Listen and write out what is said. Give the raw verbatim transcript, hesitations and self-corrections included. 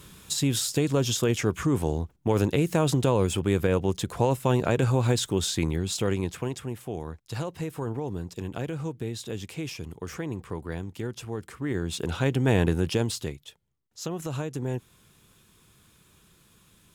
receives state legislature approval, more than eight thousand dollars will be available to qualifying Idaho high school seniors starting in twenty twenty-four to help pay for enrollment in an Idaho-based education or training program geared toward careers in high demand in the Gem State. Some of the high demand